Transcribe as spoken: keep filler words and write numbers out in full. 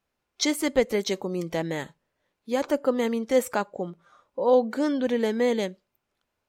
Ce se petrece cu mintea mea? Iată că mi-amintesc acum. O, gândurile mele...